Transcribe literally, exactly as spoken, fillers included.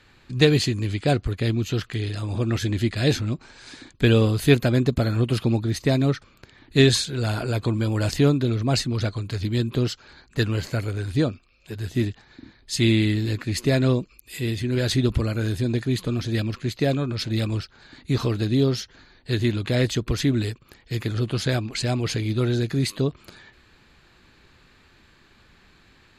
debe significar, porque hay muchos que a lo mejor no significa eso, ¿no? Pero ciertamente para nosotros como cristianos es la, la conmemoración de los máximos acontecimientos de nuestra redención. Es decir, si el cristiano, eh, si no hubiera sido por la redención de Cristo, no seríamos cristianos, no seríamos hijos de Dios. Es decir, lo que ha hecho posible el que nosotros seamos, seamos seguidores de Cristo